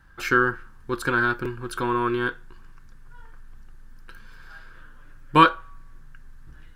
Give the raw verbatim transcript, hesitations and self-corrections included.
Sure what's gonna happen, what's going on yet. But